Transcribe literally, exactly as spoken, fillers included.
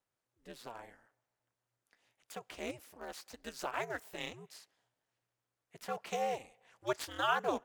desire. It's okay for us to desire things. It's okay. What's not okay